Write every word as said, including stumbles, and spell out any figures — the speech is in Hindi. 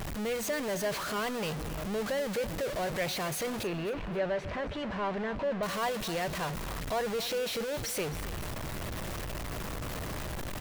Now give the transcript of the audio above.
मिर्ज़ा नजफ खान ने मुगल वित्त और प्रशासन के लिए व्यवस्था की भावना को बहाल किया था और विशेष रूप से